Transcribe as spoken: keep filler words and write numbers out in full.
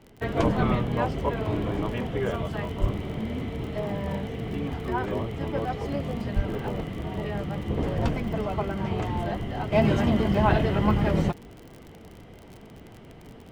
Transporthunden har vi inte begränsat. Ja, typ absolut inte att jag har varit... Jag tänkte då kolla med... Jag tänkte att vi har det.